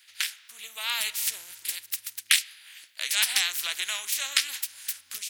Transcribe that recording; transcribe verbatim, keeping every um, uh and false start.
pulling wide circuit. I got hands like an ocean, push